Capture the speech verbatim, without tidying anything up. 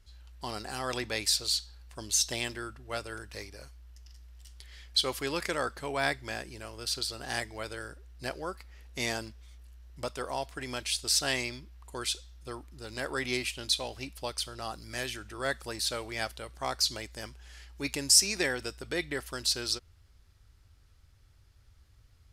on an hourly basis from standard weather data. So if we look at our CoAgMet, you know, this is an ag weather network, and but they're all pretty much the same. Of course, the, the net radiation and soil heat flux are not measured directly, so we have to approximate them. We can see there that the big difference is